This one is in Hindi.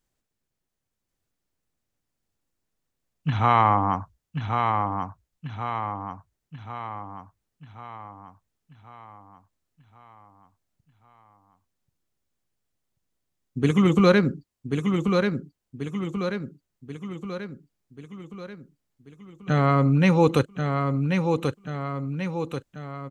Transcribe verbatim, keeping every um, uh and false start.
हाँ हाँ हाँ हाँ हाँ हाँ हाँ हाँ। बिल्कुल बिल्कुल अरे बिल्कुल बिल्कुल अरे बिल्कुल बिल्कुल अरे बिल्कुल बिल्कुल अरे बिल्कुल बिल्कुल अरे बिल्कुल बिल्कुल अरे नहीं वो तो नहीं वो तो नहीं वो तो